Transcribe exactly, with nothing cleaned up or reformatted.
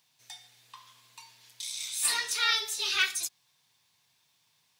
Sometimes you have to